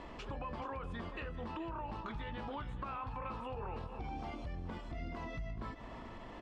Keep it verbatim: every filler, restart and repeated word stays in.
чтобы бросить эту дуру где-нибудь на амбразуру.